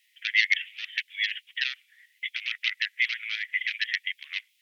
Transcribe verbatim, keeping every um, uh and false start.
Sabía que su voz se pudiera escuchar y tomar parte activa en una decisión de ese tipo, ¿no?